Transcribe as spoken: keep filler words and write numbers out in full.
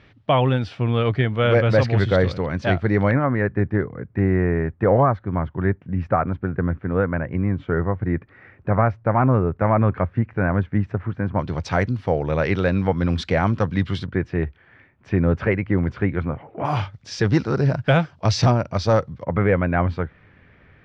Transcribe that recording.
baglæns fundet ud af, okay, hvad, hvad, hvad, hvad skal vi gøre i historien til? Ja. Fordi jeg må indrømme, at det, det, det, det overraskede mig sgu lidt lige i starten af spillet, da man finder ud af, at man er inde i en server, fordi der var, der var, noget, der var noget grafik, der nærmest viste sig fuldstændig som om det var Titanfall, eller et eller andet, hvor med nogle skærme, der lige pludselig blev til, til noget tre D-geometri, og sådan noget. Wow, det ser vildt ud det her. Ja. Og, så, og så og bevæger man nærmest så